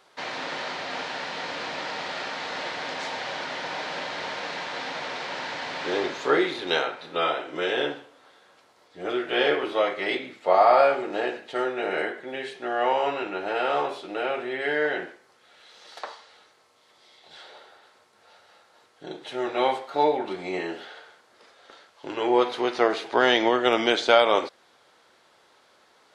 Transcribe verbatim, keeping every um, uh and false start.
It's freezing out tonight, man. The other day it was like eighty-five and they had to turn the air conditioner on in the house and out here, and it turned off cold again. I don't know what's with our spring. We're going to miss out on